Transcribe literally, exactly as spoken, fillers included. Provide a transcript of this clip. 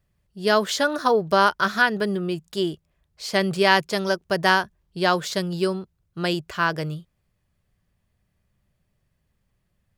ꯌꯥꯎꯁꯪ ꯍꯧꯕ ꯑꯍꯥꯟꯕ ꯅꯨꯃꯤꯠꯀꯤ ꯁꯟꯙ꯭ꯌꯥ ꯆꯪꯂꯛꯄꯗ ꯌꯥꯎꯁꯪ ꯌꯨꯝ ꯃꯩ ꯊꯥꯒꯅꯤ꯫